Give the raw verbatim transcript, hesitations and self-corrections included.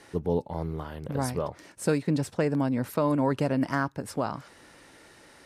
available online as right. well. So you can just play them on your phone or get an app as well.